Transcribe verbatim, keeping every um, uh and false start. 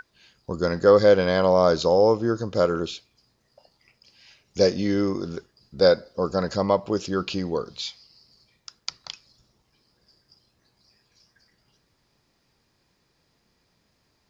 We're going to go ahead and analyze all of your competitors that you that are going to come up with your keywords.